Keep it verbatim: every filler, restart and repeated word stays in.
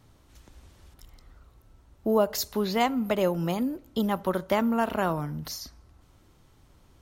Ho exposem breument i n'aportem les raons.